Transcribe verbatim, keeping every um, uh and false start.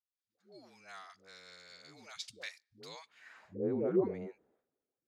una, ehm, un aspetto, ehm, un argomento